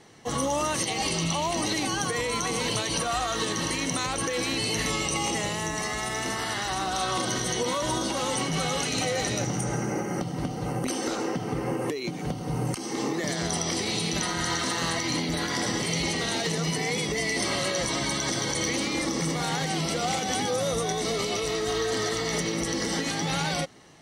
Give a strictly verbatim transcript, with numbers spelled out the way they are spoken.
One and only baby, my darling, be my baby now. Whoa, whoa, whoa, yeah. Be my baby now. Be my, be my, be my baby. Be my darling, oh.